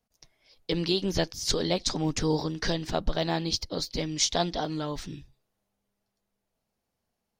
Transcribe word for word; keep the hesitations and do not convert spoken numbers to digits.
Im Gegensatz zu Elektromotoren können Verbrenner nicht aus dem Stand anlaufen.